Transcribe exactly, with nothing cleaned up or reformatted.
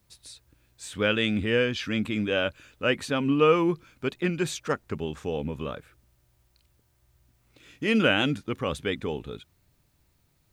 swelling here, shrinking there, like some low but indestructible form of life. Inland, the prospect altered.